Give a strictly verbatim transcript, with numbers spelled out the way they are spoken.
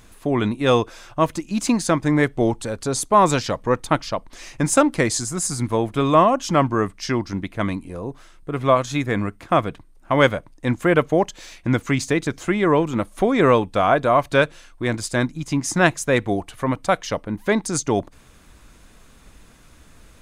fallen ill after eating something they've bought at a spaza shop or a tuck shop. In some cases, this has involved a large number of children becoming ill, but have largely then recovered. However, in Vredefort, in the Free State, a three-year-old and a four-year-old died after, we understand, eating snacks they bought from a tuck shop in Ventersdorp.